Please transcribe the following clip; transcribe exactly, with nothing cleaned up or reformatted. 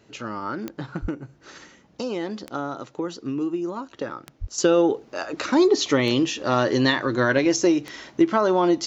Tron. And, uh, of course, Movie Lockdown. So, uh, kind of strange uh, in that regard. I guess they, they probably wanted